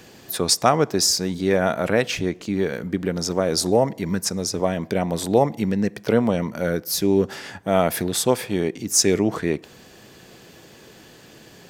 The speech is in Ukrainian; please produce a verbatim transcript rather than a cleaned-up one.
цього ставитись. Є речі, які Біблія називає злом, і ми це називаємо прямо злом, і ми не підтримуємо цю філософію і ці рухи.